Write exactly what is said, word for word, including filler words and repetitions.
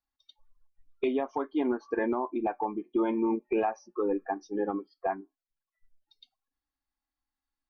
Ella fue quien lo estrenó y la convirtió en un clásico del cancionero mexicano.